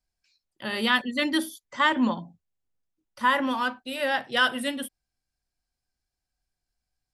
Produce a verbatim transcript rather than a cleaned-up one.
Ee, yani üzerinde su- termo. Termo at diyor ya, ya üzerinde